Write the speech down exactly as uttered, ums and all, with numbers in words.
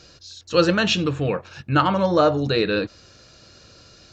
So as I mentioned before, nominal level data